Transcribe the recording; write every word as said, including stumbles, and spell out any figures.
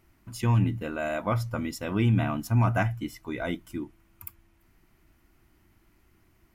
Emotsioonidele vastamise võime on sama tähtis kui I Q.